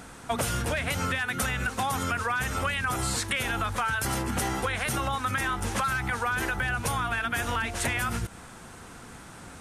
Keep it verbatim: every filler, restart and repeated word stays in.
We're heading down to Glen Osmond Road, we're not scared of the fuzz. We're heading along the Mount Barker Road, about a mile out of Adelaide town.